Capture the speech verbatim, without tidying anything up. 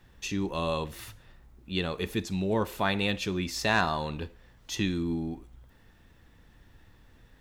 issue of, you know, if it's more financially sound to